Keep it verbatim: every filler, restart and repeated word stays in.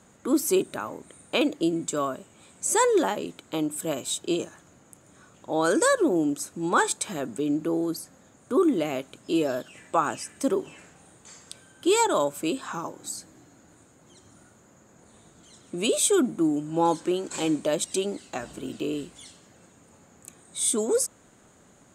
to sit out and enjoy sunlight and fresh air. All the rooms must have windows to let air pass through. Care of a house. We should do mopping and dusting every day. Shoes